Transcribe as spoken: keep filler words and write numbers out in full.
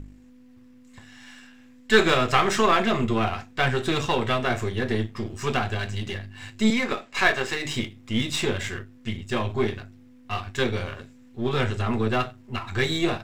这个咱们说完这么多啊，但是最后张大夫也得嘱咐大家几点。第一个 P E T C T 的确是比较贵的啊，这个无论是咱们国家哪个医院